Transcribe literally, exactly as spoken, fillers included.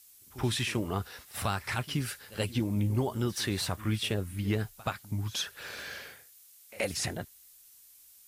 positioner fra Kharkiv-regionen i nord ned til Zaporizhzhia via Bakhmut. Alexander,